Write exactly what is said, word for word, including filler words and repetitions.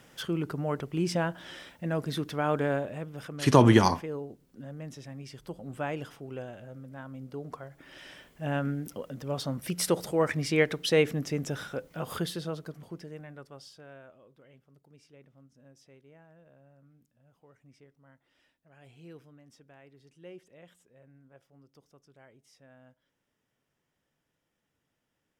Schuwelijke moord op Lisa. En ook in Zoeterwoude hebben we gemerkt dat er veel uh, mensen zijn die zich toch onveilig voelen, uh, met name in het donker. Um, er was een fietstocht georganiseerd op zevenentwintig augustus, als ik het me goed herinner. En dat was uh, ook door een van de commissieleden van het uh, C D A uh, uh, georganiseerd. Maar er waren heel veel mensen bij, dus het leeft echt. En wij vonden toch dat we daar iets... Uh,